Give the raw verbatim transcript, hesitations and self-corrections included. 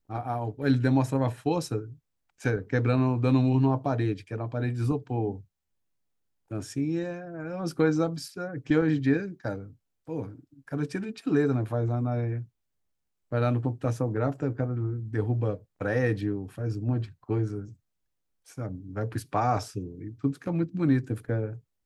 A, a- ele demonstrava força, sé- quebrando, dando um murro numa parede, que era uma parede de isopor. Então, assim, é, é umas coisas absurdas que hoje em dia, cara, pô, o cara tira de letra, né? Faz lá na, vai lá no computação gráfica, o cara derruba prédio, faz um monte de coisa, sabe? Vai para o espaço, e tudo fica muito bonito, né? Fica